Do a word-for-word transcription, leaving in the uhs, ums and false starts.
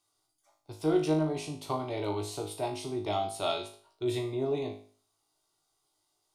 The third generation Tornado was substantially downsized, losing nearly an